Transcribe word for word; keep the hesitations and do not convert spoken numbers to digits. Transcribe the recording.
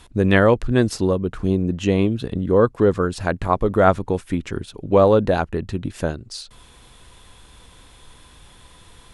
The narrow peninsula between the James and York Rivers had topographical features well adapted to defense.